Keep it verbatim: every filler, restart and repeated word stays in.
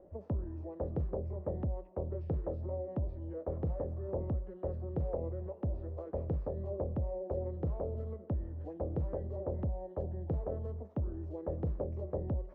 for free. When I step into the march, but that shit is slow motion, yeah. I feel like an astronaut in the ocean. I you know about rolling down in the deep. When you ain't going on, you can call them for free. When I step into the march.